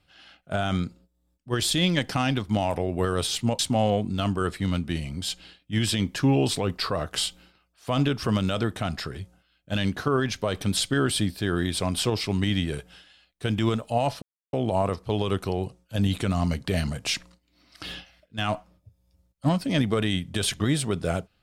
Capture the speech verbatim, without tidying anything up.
Um, we're seeing a kind of model where a sm- small number of human beings using tools like trucks funded from another country and encouraged by conspiracy theories on social media can do an awful lot of political and economic damage. Now, I don't think anybody disagrees with that,